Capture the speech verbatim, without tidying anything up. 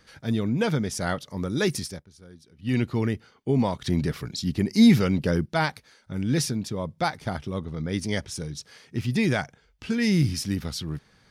and you'll never miss out on the latest episodes of Unicorny or Marketing Difference. You can even go back and listen to our back catalogue of amazing episodes. If you do that, please leave us a review.